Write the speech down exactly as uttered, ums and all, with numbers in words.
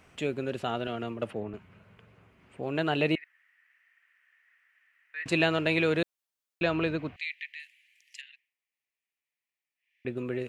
ഒളിച്ചു വെക്കുന്ന ഒരു സാധനമാണ് നമ്മുടെ ഫോണ്. ഫോണിനെ നല്ല രീതിയിൽ ഉപയോഗിച്ചില്ല എന്നുണ്ടെങ്കിൽ ഒരു നമ്മളിത് കുത്തിയിട്ടിട്ട് എടുക്കുമ്പോൾ